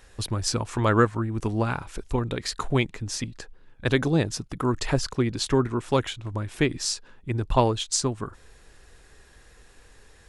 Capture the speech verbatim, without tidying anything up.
roused myself from my reverie with a laugh at Thorndyke's quaint conceit, and a glance at the grotesquely distorted reflection of my face in the polished silver.